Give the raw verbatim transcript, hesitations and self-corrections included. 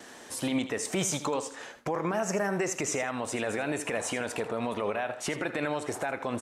límites físicos, por más grandes que seamos y las grandes creaciones que podemos lograr, siempre tenemos que estar conscientes